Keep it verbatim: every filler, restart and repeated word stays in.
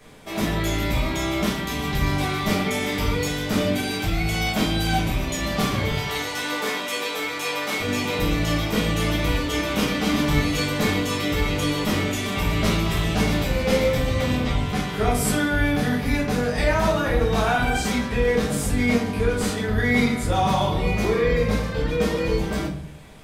Across the river, hit the L A line. She didn't see him 'cause she reads all